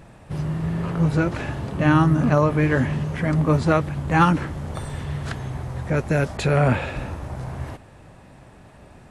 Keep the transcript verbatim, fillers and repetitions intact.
Goes up, down, the elevator trim goes up, down. Got that uh,